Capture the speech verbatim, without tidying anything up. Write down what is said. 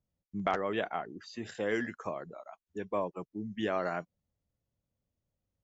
برای عروسی خیلی کار دارم. یه باغ بوم بیارم